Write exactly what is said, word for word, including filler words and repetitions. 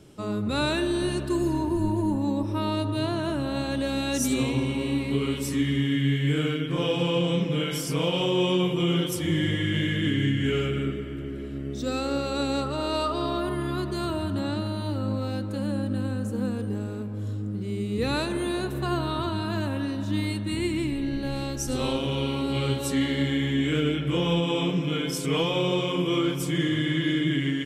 Slavă ție, Doamne, slavă ție.